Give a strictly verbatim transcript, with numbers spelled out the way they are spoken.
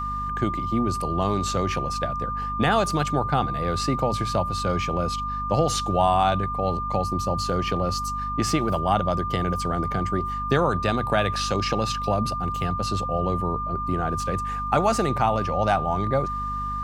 kooky. He was the lone socialist out there. Now it's much more common. A O C calls herself a socialist. The whole squad calls, calls themselves socialists. You see it with a lot of other candidates around the country. There are Democratic socialist clubs on campuses all over the United States. I wasn't in college all that long ago.